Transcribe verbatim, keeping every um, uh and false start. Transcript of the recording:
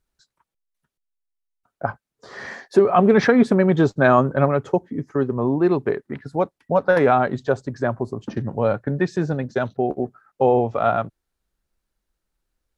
Ah. So I'm going to show you some images now, and I'm going to talk you through them a little bit, because what, what they are is just examples of student work. And this is an example of um,